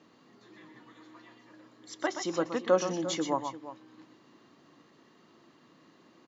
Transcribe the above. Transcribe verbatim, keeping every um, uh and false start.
спасибо, ты тоже ничего.